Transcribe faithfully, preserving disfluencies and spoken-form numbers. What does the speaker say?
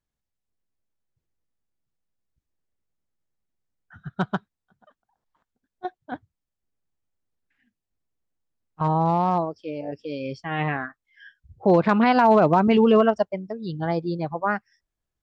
อ๋อโอเคโอเคใช่ค่ะโหทำให้เราแบบว่าไม่รู้เลยว่าเราจะเป็นเจ้าหญิงอะไรดีเนี่ยเพราะว่า